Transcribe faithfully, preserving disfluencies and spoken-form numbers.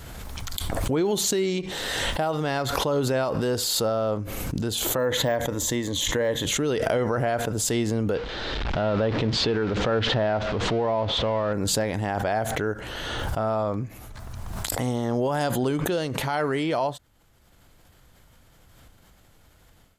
we will see how the Mavs close out this uh, this first half of the season stretch. It's really over half of the season, but uh, they consider the first half before All-Star and the second half after. Um, and we'll have Luka and Kyrie also